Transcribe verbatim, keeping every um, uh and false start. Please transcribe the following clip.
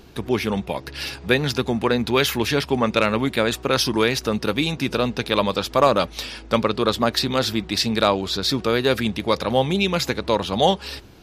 que pugen un poc. Vents de component oest fluixers que augmentaran avui que vespre a suroest entre vint i trenta quilòmetres per hora. Temperatures màximes vint-i-cinc graus a Ciutadella, vint-i-quatre a Mo, mínimes de catorze a Mo,